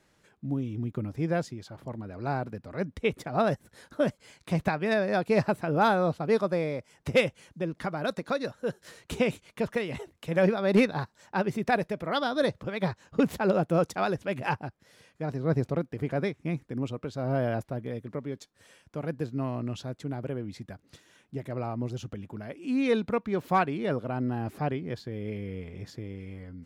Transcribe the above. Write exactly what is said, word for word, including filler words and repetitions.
muy, muy conocidas, y esa forma de hablar de Torrente, chavales, que también veo aquí a saludar a los amigos de, de, del camarote, coño, que, que os creían que no iba a venir a, a visitar este programa, hombre. Pues venga, un saludo a todos, chavales, venga. Gracias, gracias, Torrente, fíjate, ¿eh? Tenemos sorpresa hasta que, que el propio Torrentes no, nos ha hecho una breve visita, ya que hablábamos de su película. Y el propio Fari, el gran Fari, ese, ese